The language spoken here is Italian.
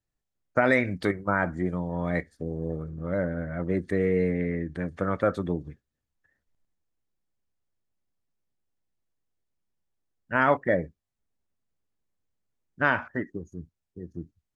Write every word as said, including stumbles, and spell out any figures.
Talento, immagino, ecco, eh, avete prenotato dove? Ah, ok. Ah, sì, sì, sì, sì, sì.